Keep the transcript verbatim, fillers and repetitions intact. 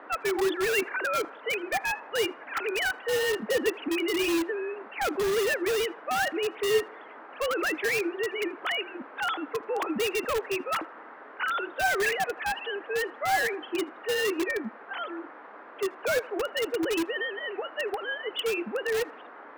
it was really kind of upsetting that, like, coming out to visit communities and struggling. It really inspired me to follow my dreams in playing um, football and being a goalkeeper. Um, so I really have a passion for inspiring kids to, you know, um, just go for what they believe in and, and what they want to achieve, whether it's